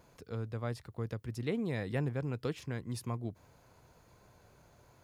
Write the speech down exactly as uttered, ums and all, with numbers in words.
давать какое-то определение, я, наверное, точно не смогу.